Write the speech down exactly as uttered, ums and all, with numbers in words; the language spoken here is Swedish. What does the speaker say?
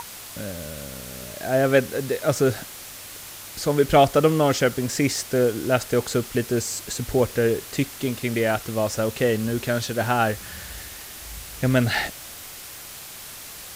Uh, jag vet, det, alltså som vi pratade om Norrköping sist, läste jag också upp lite supportertycken kring det, att det var så här, okej, okay, nu kanske det här, ja men